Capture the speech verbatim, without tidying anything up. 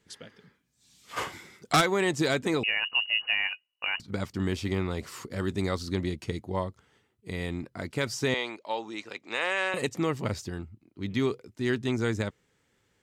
expected. I went into, I think after Michigan, like everything else was going to be a cakewalk. And I kept saying all week, like, nah, it's Northwestern. We do, their things always happen.